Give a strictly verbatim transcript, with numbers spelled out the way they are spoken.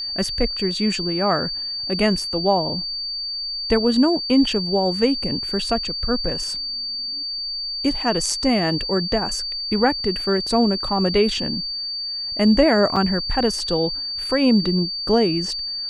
as pictures usually are, against the wall. There was no inch of wall vacant for such a purpose. It had a stand or desk erected for its own accommodation, and there on her pedestal, framed and glazed,